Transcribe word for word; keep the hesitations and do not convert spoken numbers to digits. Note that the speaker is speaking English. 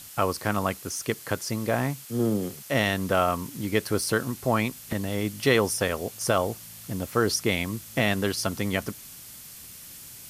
I was kind of like the skip cutscene guy. Mm. And um, you get to a certain point in a jail cell, cell in the first game, and there's something you have to